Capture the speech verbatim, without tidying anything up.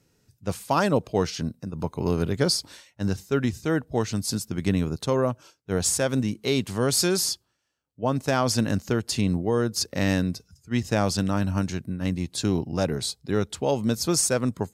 the final portion in the book of Leviticus, and the thirty-third portion since the beginning of the Torah. There are seventy-eight verses, one thousand thirteen words, and three thousand nine hundred ninety-two letters. There are twelve mitzvahs, seven